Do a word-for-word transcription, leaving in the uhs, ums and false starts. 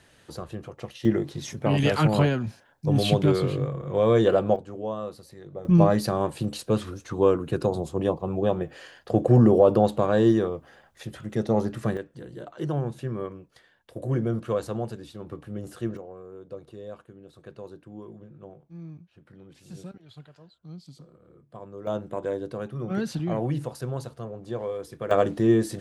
C'est un film sur Churchill qui est super Il est intéressant. euh, incroyable. Dans Il est le moment de. super ce film. Ouais, ouais, il y a la mort du roi. Ça, c'est bah, Mm. pareil, c'est un film qui se passe où tu vois Louis quatorze dans son lit en train de mourir, mais trop cool. Le roi danse, pareil. Euh, film sur Louis quatorze et tout. Enfin, il y a, il y a- il y a énormément de films euh, trop cool. Et même plus récemment, tu des films un peu plus mainstream, genre euh, Dunkerque, mille neuf cent quatorze et tout. euh, Ou, non, Mm. je sais plus le nom du film. C'est ça, mille neuf cent quatorze. Ouais, c'est ça. Par Nolan, par des réalisateurs et tout. Donc, Ouais, c'est lui. alors oui, forcément, certains vont te dire euh, c'est pas la réalité, c'est